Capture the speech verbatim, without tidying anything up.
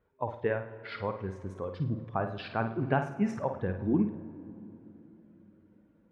auf der Shortlist des Deutschen Buchpreises stand. Und das ist auch der Grund,